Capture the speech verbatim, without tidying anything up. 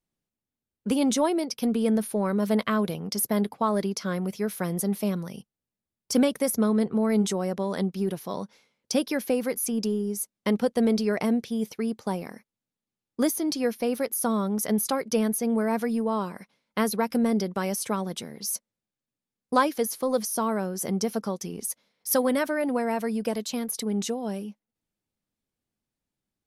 The enjoyment can be in the form of an outing to spend quality time with your friends and family. To make this moment more enjoyable and beautiful, take your favorite C Ds and put them into your M P three player. Listen to your favorite songs and start dancing wherever you are, as recommended by astrologers. Life is full of sorrows and difficulties, so whenever and wherever you get a chance to enjoy,